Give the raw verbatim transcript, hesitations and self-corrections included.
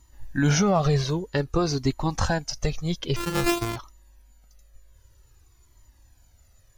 Le jeu en réseau impose des contraintes techniques et financières.